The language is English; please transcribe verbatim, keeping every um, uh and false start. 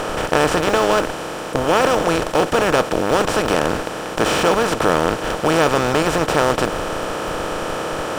And I said, you know what? Why don't we open it up once again? The show has grown. We have amazing, talented